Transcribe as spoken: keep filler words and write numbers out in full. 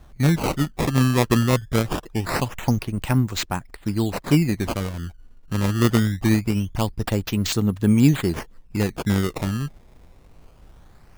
No particularly rather love-best or soft-funking canvasback for yours truly this I am, and a living, breathing, palpitating son of the muses, yet near at home.